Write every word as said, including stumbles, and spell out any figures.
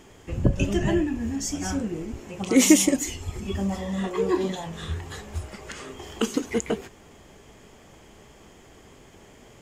Ito ano naman, sisiw yun? Hindi ka marunong maglutunan.